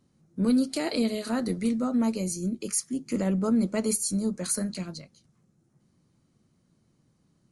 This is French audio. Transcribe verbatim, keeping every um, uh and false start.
Mónica Herrera de Billboard Magazine explique que l'album n'est pas destiné aux personnes cardiaques.